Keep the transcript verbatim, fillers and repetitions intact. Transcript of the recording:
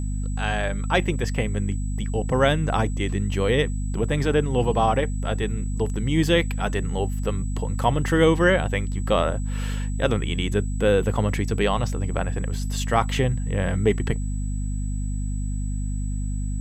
Um, I think this came in the, the upper end. I did enjoy it. There were things I didn't love about it. I didn't love the music. I didn't love them putting commentary over it. I think you've got to... I don't think you needed the, the commentary, to be honest. I think if anything, it was a distraction. Yeah, maybe pick...